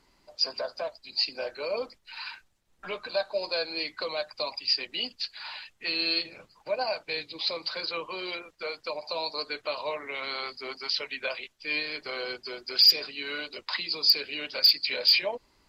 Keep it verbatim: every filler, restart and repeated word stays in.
cette attaque d'une synagogue, le, l'a condamné comme acte antisémite. Et voilà, mais nous sommes très heureux de, d'entendre des paroles de, de solidarité, de, de, de sérieux, de prise au sérieux de la situation.